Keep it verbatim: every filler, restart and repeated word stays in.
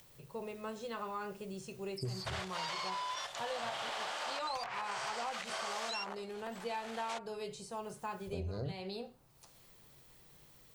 come immaginavo anche di sicurezza informatica. Allora, io a, ad oggi sto lavorando in un'azienda dove ci sono stati dei uh-huh. problemi